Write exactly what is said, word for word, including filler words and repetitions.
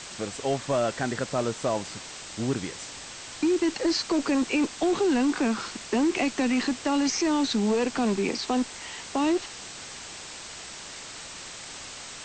of uh, kan die getalle selfs hoër wees? Nee, dit is skokkend en ongelukkig dink ek dat die getalle selfs hoër kan wees, want baie